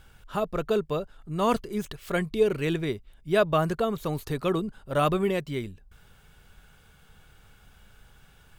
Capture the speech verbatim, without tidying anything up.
हा प्रकल्प north east frontier railway या बांधकाम संस्थेकडून राबविण्यात येईल.